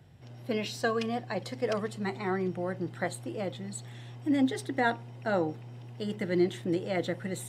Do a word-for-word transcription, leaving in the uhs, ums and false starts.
finished sewing it, I took it over to my ironing board and pressed the edges, and then just about, oh, eighth of an inch from the edge, I put a